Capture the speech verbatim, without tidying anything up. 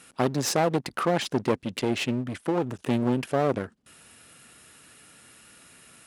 I decided to crush the deputation before the thing went farther.